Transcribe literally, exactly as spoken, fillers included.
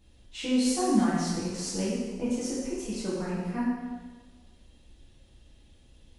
Choose so nicely to sleep, it is a pity to wake her.